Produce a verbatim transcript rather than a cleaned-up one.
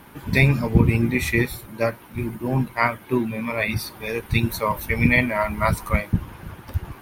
The thing about English is that you don't have to memorize whether things are feminine or masculine.